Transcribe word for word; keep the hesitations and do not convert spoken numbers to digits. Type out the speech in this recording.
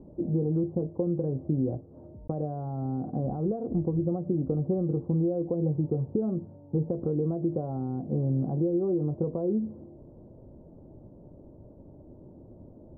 de la lucha contra el SIDA. Para eh, hablar un poquito más y conocer en profundidad cuál es la situación de esta problemática en, al día de hoy en nuestro país,